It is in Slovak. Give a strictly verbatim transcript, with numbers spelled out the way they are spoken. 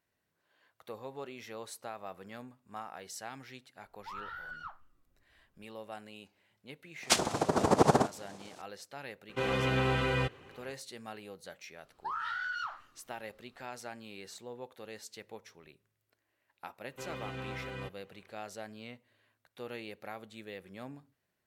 Kto hovorí, že ostáva v ňom, má aj sám žiť, ako žil on. Milovaní, nepíšem nové prikázanie, ale staré prikázanie, ktoré ste mali od začiatku. Staré prikázanie je slovo, ktoré ste počuli. A predsa vám píšem nové prikázanie, ktoré je pravdivé v ňom